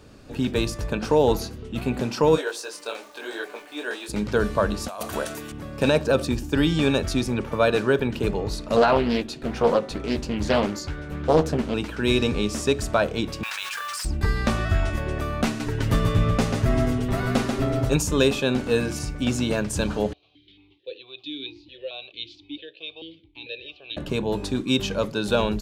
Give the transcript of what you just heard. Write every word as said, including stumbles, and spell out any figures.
I P-based controls, you can control your system through your computer using third-party software. Connect up to three units using the provided ribbon cables, allowing you to control up to eighteen zones, ultimately creating a six by eighteen matrix. Installation is easy and simple. What you would do is you run a speaker cable and an Ethernet cable to each of the zones.